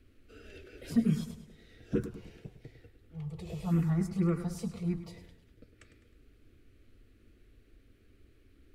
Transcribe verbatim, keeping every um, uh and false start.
Ist nicht. Wurde ich am Heißkleber festgeklebt.